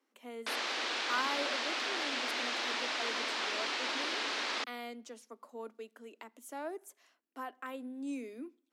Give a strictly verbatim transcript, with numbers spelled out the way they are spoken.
because I originally was going to take it over to Europe with me and just record weekly episodes, but I knew